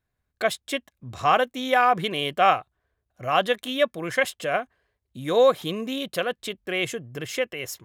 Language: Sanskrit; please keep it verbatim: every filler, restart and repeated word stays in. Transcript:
कश्चित् भारतीयाभिनेता, राजकीयपुरुषश्च यो हिन्दीचलच्चित्रेषु दृश्यते स्म।